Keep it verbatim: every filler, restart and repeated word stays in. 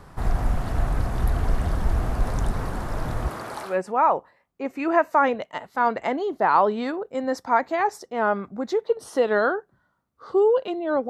As well. If you have find, found any value in this podcast, um, would you consider who in your